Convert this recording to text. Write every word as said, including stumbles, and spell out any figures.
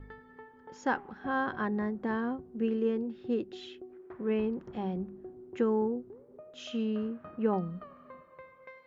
Subhas Anandan, William H. Read and Chow Chee Yong.